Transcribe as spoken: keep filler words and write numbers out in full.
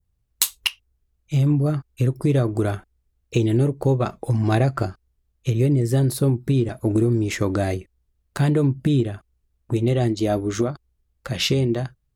Embwa erikwiragura eine n'orukoba omu maraka eriyo nezaanisa omupiira oguri omu maisho gaayo kandi omupiira gwine erangi ya bujwa kashenda